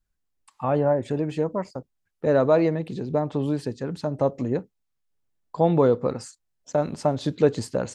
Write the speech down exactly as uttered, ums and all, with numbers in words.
Hayır hayır, şöyle bir şey yaparsak beraber yemek yiyeceğiz. Ben tuzluyu seçerim, sen tatlıyı. Combo yaparız. Sen sen sütlaç istersin.